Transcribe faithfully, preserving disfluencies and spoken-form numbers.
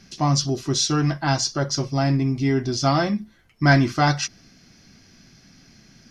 responsible for certain aspects of landing gear design, manufacturing,